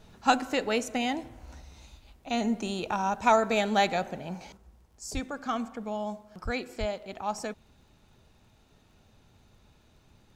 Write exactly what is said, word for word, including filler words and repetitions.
HugFit waistband and the uh, Powerband leg opening. Super comfortable, great fit. It also